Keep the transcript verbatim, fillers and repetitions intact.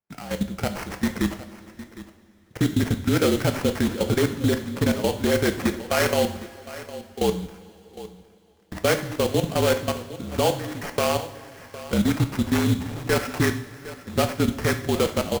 Nein, du kannst es wirklich, klingt ein bisschen blöd, aber du kannst natürlich auch leben, lässt den Kindern auch sehr, sehr viel Freiraum und, und ich weiß nicht warum, aber es macht unglaublich Spaß, dann wirklich zu sehen, wie das Kind, was für ein Tempo das dann auch